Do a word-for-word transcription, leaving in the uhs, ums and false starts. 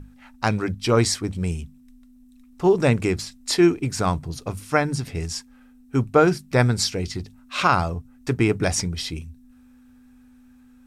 and rejoice with me." Paul then gives two examples of friends of his who both demonstrated how to be a blessing machine.